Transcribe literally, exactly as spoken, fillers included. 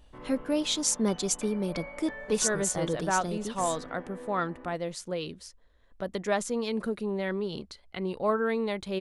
Her Gracious Majesty made a good business out of these about ladies. These halls are performed by their slaves, but the dressing and cooking their meat, and the ordering their table